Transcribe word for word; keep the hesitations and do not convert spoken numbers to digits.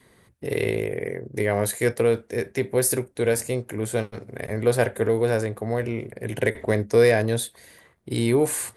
Eh, digamos que otro eh, tipo de estructuras que incluso en, en los arqueólogos hacen como el, el recuento de años y uff.